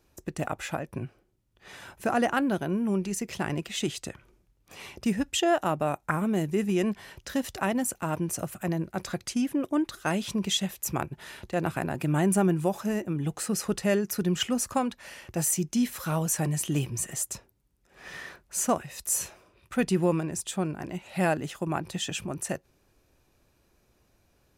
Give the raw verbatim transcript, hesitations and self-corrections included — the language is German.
Bitte abschalten. Für alle anderen nun diese kleine Geschichte. Die hübsche, aber arme Vivian trifft eines Abends auf einen attraktiven und reichen Geschäftsmann, der nach einer gemeinsamen Woche im Luxushotel zu dem Schluss kommt, dass sie die Frau seines Lebens ist. Seufz. Pretty Woman ist schon eine herrlich romantische Schmonzette.